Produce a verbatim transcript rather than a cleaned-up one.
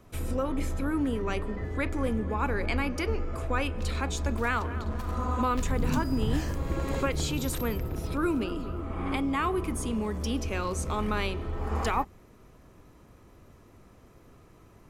flowed through me like rippling water, and I didn't quite touch the ground. Mom tried to hug me, but she just went through me. And now we could see more details on my doppelganger.